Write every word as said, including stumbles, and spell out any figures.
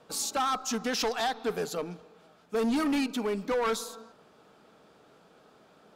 stop judicial activism, then you need to endorse